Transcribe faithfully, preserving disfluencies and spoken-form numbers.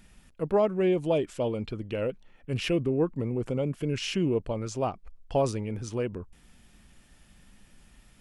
A broad ray of light fell into the garret, and showed the workman with an unfinished shoe upon his lap, pausing in his labor.